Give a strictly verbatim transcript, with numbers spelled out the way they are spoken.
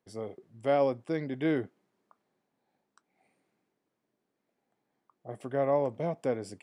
It's a valid thing to do. I forgot all about that as a kid.